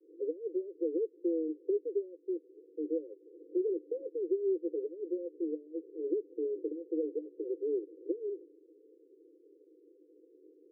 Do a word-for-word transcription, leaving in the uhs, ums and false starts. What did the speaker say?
A wire brush will rip through photographic and glass. We're going to finish these areas with a wire brush and rise and rip through to knock away dust and debris. Then